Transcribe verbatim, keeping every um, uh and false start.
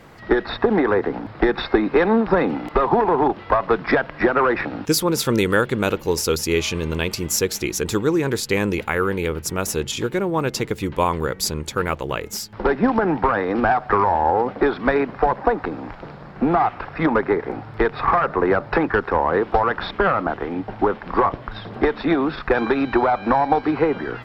It's stimulating. It's the in thing, the hula hoop of the jet generation. This one is from the American Medical Association in the nineteen sixties, and to really understand the irony of its message, you're going to want to take a few bong rips and turn out the lights. The human brain, after all, is made for thinking, not fumigating. It's hardly a tinker toy for experimenting with drugs. Its use can lead to abnormal behavior.